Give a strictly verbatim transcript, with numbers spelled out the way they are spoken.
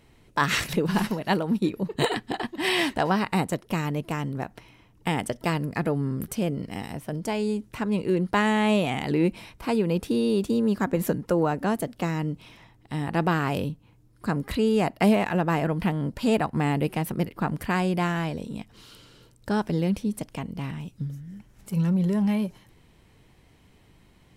ปากหรือว่าเหมือนอารมณ์หิว แต่ว่าอาจจัดการในการแบบจัดการอารมณ์เช่นสนใจทำอย่างอื่นไปหรือถ้าอยู่ในที่ที่มีความเป็นส่วนตัวก็จัดการระบายความเครียดระบายอารมณ์ทางเพศออกมาโดยการสำเร็จความใคร่ได้อะไรเงี้ยก็เป็นเรื่องที่จัดการได้จริงแล้วมีเรื่องให้